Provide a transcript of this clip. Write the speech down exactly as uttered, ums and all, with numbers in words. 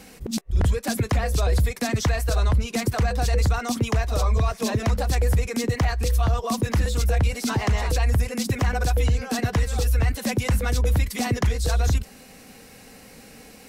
Du twitterst mit Casper, ich fick deine Schwester. War noch nie Gangster-Rapper, denn ich war noch nie Rapper. Deine Mutter vergiss wegen mir den Herd, leg zwei Euro auf den Tisch und sag, geh dich mal ernähren. Deine Seele nicht dem Herrn, aber dafür irgendeiner Bitch. Und bist im Endeffekt jedes Mal nur gefickt wie eine Bitch, aber schieb...